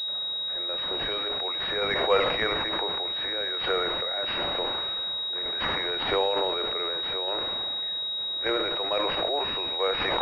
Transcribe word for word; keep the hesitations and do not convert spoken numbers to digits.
en las funciones de policía, de cualquier tipo de policía, ya sea de tránsito, de investigación o de prevención, deben de tomar los cursos básicos